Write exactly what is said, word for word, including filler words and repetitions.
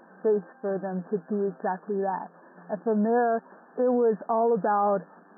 space for them to be exactly that. And from there, it was all about